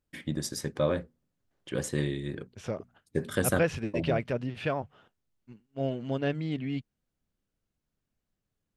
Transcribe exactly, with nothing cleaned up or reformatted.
puis de se séparer. Tu vois, c'est C'est ça. c'est très simple Après, c'est des pour moi. caractères différents. Mon, mon ami, lui,